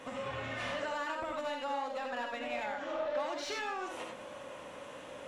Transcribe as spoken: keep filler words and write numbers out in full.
There's a lot of purple and gold coming up in here. Gold shoes.